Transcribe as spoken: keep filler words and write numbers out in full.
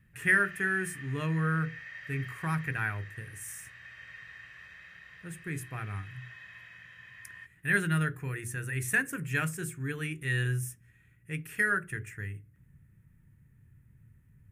Characters lower than crocodile piss. That's pretty spot on. And here's another quote. He says, a sense of justice really is a character trait.